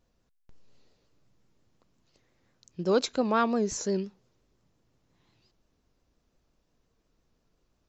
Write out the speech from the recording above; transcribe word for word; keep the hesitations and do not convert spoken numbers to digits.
дочка мама и сын